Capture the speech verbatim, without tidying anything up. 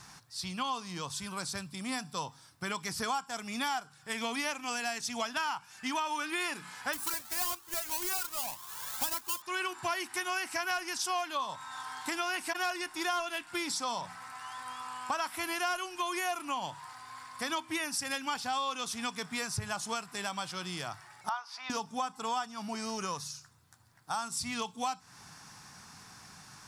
sin odio, sin resentimiento, pero que se va a terminar el gobierno de la desigualdad y va a volver el Frente Amplio al gobierno para construir un país que no deje a nadie solo, que no deje a nadie tirado en el piso, para generar un gobierno que no piense en el Maya Oro, sino que piense en la suerte de la mayoría. Han sido cuatro años muy duros. Han sido cuatro...